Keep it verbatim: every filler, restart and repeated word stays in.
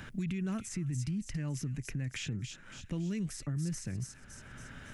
We do not see the details of the connection. The links are missing.